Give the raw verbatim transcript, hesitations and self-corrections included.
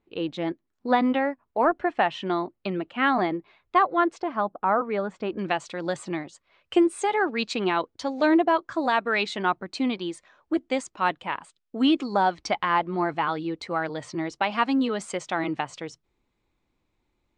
agent, lender, or professional in McAllen that wants to help our real estate investor listeners, consider reaching out to learn about collaboration opportunities with this podcast. We'd love to add more value to our listeners by having you assist our investors